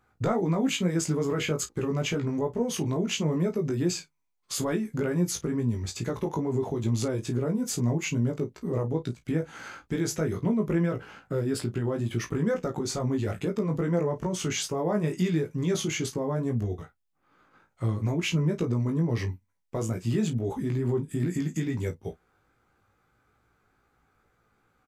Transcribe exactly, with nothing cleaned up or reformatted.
Да, у научного, если возвращаться к первоначальному вопросу, у научного метода есть свои границы применимости. Как только мы выходим за эти границы, научный метод работать перестает. Ну, например, если приводить уж пример такой самый яркий, это, например, вопрос существования или несуществования Бога. Научным методом мы не можем познать, есть Бог или, его, или, или, или нет Бога.